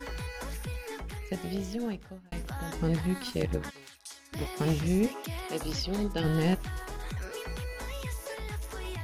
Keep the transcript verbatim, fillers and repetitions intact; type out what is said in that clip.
Cette vision est correcte d'un point de vue qui est le, le point de vue, la vision d'un être